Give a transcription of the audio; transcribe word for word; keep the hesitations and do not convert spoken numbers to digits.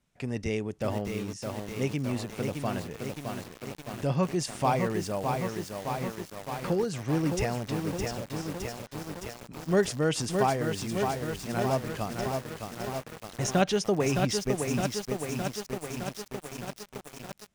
in the day with the homies, the homies making music for the fun of it. The hook is fire as always. Cole is really talented. Really talented. Merc's verse is fire as usual, and I love the content. It's not just the way he spits.